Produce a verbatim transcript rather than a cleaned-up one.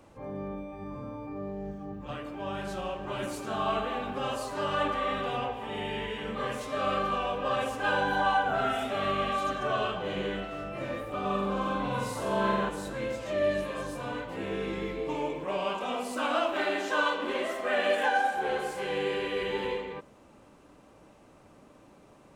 Likewise a bright star in the sky did appear, which led the wise men from the age to draw near. They found the Messiah, sweet Jesus the King, who brought us salvation, his praises will sing.